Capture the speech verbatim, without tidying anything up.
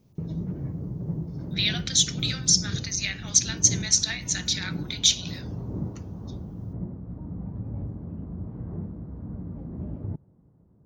Während des Studiums machte sie ein Auslandssemester in Santiago de Chile.